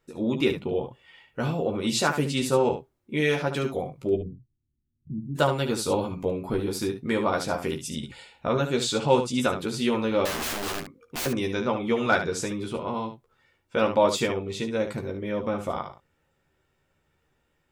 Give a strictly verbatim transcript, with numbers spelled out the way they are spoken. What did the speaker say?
五点多，然后我们一下飞机的时候，因为他就广播，到那个时候很崩溃，就是没有办法下飞机。然后那个时候机长就是用那个万年的那种慵懒的声音就说：“哦，非常抱歉，我们现在可能没有办法